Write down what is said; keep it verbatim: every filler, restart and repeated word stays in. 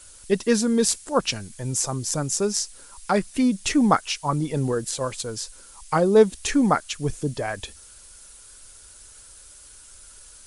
It is a misfortune in some senses. I feed too much on the inward sources. I live too much with the dead.